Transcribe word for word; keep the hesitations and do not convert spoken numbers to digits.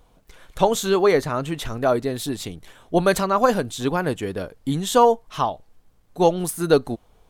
同时我也常常去强调一件事情，我们常常会很直观的觉得营收好，公司的股